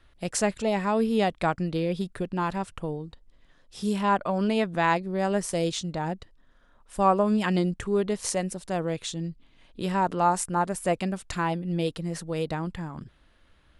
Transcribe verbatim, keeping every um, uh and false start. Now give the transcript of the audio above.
Exactly how he had gotten there he could not have told. He had only a vague realization that, following an intuitive sense of direction, he had lost not a second of time in making his way downtown.